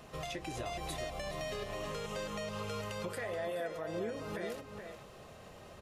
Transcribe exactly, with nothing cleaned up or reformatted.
Check this out. Okay, I have a new pen.